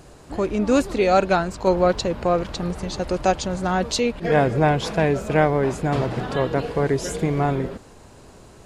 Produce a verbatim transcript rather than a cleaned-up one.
Industrija organskog voća i povrća, mislim šta to tačno znači. Ja znam šta je zdravo i znala bi to da koristim, ali